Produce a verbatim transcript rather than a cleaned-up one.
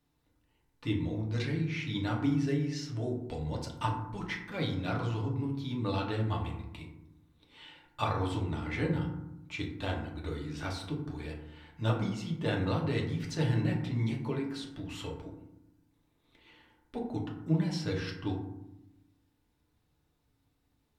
Ty moudřejší nabízejí svou pomoc a počkají na rozhodnutí mladé maminky. A rozumná žena, či ten, kdo ji zastupuje, nabízí té mladé dívce hned několik způsobů. Pokud uneseš tu